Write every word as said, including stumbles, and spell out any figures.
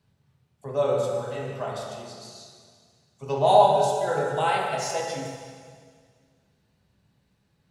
for those who are in Christ Jesus. For the law of the Spirit of life has set you